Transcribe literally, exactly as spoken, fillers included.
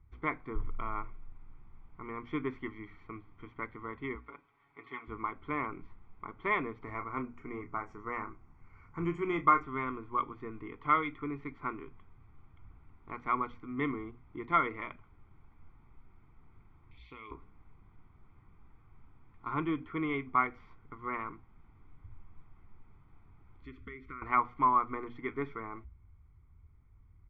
perspective, uh, I mean, I'm sure this gives you some perspective right here, but in terms of my plans, my plan is to have one hundred twenty-eight bytes of RAM. one hundred twenty-eight bytes of RAM is what was in the Atari twenty-six hundred. That's how much the memory the Atari had. So, one hundred twenty-eight bytes of RAM, just based on how small I've managed to get this RAM,